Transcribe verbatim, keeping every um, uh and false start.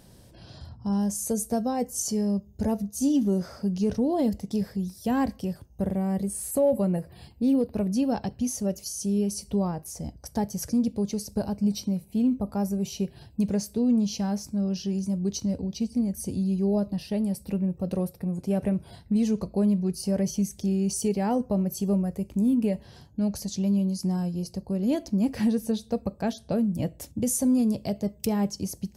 создавать правдивых героев, таких ярких, прорисованных, и вот правдиво описывать все ситуации. Кстати, из книги получился бы отличный фильм, показывающий непростую, несчастную жизнь обычной учительницы и ее отношения с трудными подростками. Вот я прям вижу какой-нибудь российский сериал по мотивам этой книги, но, к сожалению, не знаю, есть такой или нет. Мне кажется, что пока что нет. Без сомнения, это пять из пяти